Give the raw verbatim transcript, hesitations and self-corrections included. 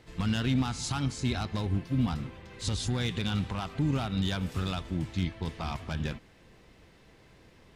menerima sanksi atau hukuman sesuai dengan peraturan yang berlaku di Kota Banjar.